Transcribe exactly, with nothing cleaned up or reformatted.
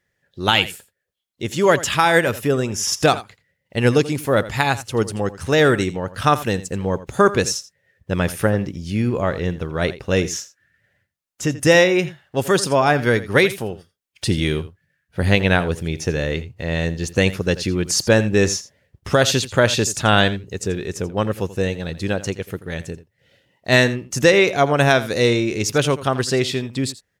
Life. If you are tired of feeling stuck and you're looking for a path towards more clarity, more confidence, and more purpose, then my friend, you are in the right place. Today, well, first of all, I am very grateful to you for hanging out with me today, and just thankful that you would spend this precious, precious time. It's a it's a wonderful thing, and I do not take it for granted. And today, I want to have a, a special conversation, do